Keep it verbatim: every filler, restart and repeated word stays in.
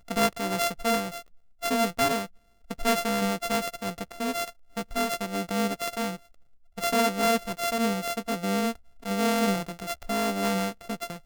but also was surprised. She was better. The person on her chest said the truth. Her pulse had regained its strength. A flood of life had suddenly tickled me, and reanimated this proud, worn-out creature.